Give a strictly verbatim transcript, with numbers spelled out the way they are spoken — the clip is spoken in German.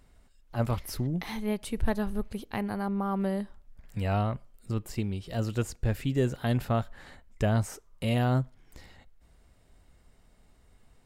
einfach zu. Der Typ hat doch wirklich einen an der Marmel. Ja, so ziemlich. Also das Perfide ist einfach, dass er